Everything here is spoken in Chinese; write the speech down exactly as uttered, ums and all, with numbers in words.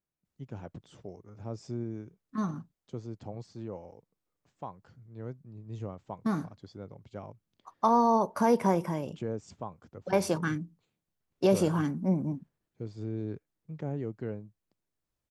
一个还不错的，它是嗯就是同时有 funk，你会你你喜欢 funk 吗？嗯，就是那种比较 哦，可以可以可以，jazz funk 的我也风格。喜欢，也喜对，欢，嗯嗯就是应该有个人